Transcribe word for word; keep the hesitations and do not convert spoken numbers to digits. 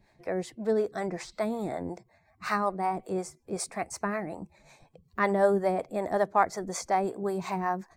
really understand how that is, is transpiring. I know that in other parts of the state we have